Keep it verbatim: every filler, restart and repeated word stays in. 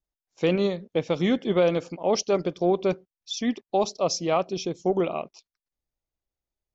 Fanny referiert über eine vom Aussterben bedrohte südostasiatische Vogelart.